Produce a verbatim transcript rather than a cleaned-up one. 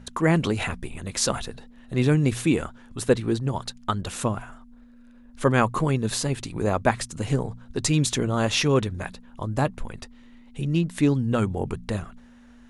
grandly happy and excited, and his only fear was that he was not under fire. From our coign of safety with our backs to the hill, the teamster and I assured him that, on that point, he need feel no morbid doubt.